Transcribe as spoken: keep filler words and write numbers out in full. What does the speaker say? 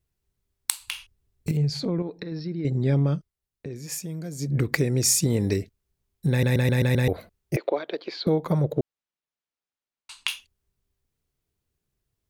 Ensolo ezirya ennyama ezisinga zidduka emisinde nayo ekwata kisooka mu ku